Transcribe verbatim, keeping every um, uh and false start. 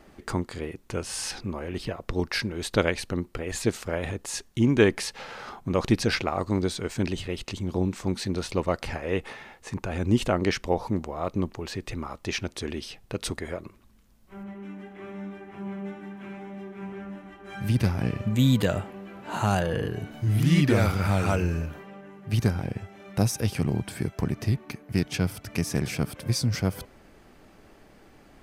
Konkret das neuerliche Abrutschen Österreichs beim Pressefreiheitsindex und auch die Zerschlagung des öffentlich-rechtlichen Rundfunks in der Slowakei sind daher nicht angesprochen worden, obwohl sie thematisch natürlich dazugehören. Widerhall. Widerhall. Widerhall. Widerhall. Das Echolot für Politik, Wirtschaft, Gesellschaft, Wissenschaft